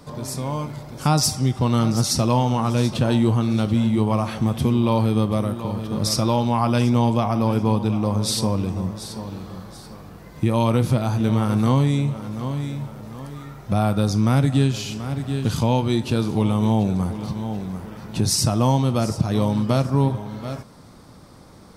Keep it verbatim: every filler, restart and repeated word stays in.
حذف میکنن السلام علیک ایها النبی و رحمت الله و برکاته السلام علینا و علی عباد الله الصالحین. یه عارف اهل معنایی بعد از مرگش به خواب یکی از علما اومد که سلام بر پیامبر رو